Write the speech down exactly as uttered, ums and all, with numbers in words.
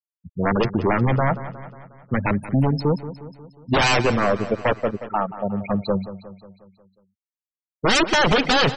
Wir waren richtig lange da. Man kann ziehen und so. Ja, genau, also bevor es kam, war dann schon so. Okay, okay.